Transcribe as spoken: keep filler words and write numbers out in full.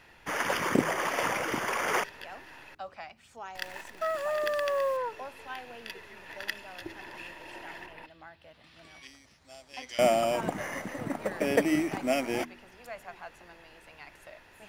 Okay, fly away some flights. Or fly away, you become a billion dollar company that's dominating the market and, you know. And Feliz Navidad. Because you guys have had some amazing exits. We